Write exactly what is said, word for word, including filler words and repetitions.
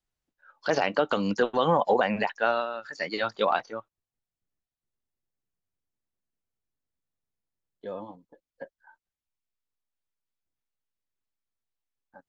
Khách sạn có cần tư vấn không? Ủa bạn đặt ờ, khách sạn chưa? Chưa ở chưa? Chưa đúng không?